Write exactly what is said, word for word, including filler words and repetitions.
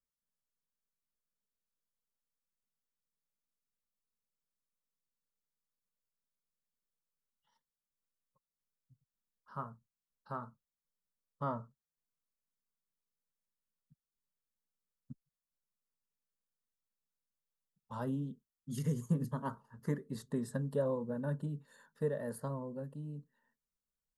हाँ हाँ हाँ भाई ये ना, फिर स्टेशन क्या होगा ना कि फिर ऐसा होगा कि